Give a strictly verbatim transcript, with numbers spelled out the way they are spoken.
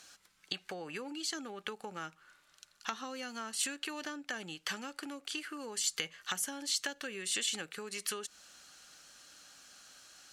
一方、容疑者の男が母親が宗教団体に多額の寄付をして破産したという趣旨の供述を